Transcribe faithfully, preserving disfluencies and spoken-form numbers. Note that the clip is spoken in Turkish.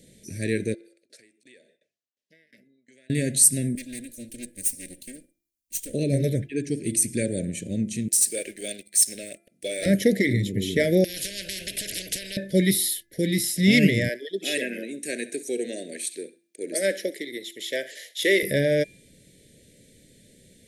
her yerde kayıtlı ya. Güvenliği açısından birilerinin kontrol etmesi gerekiyor. İşte o alanda da çok eksikler varmış. Onun için siber güvenlik kısmına bayağı... Ha, çok ilginçmiş. Ya bu o zaman bir tür internet polis polisliği aynen. mi yani? Öyle bir aynen şey öyle. İnternette koruma amaçlı polis. Ha, çok ilginçmiş ya. Şey... E...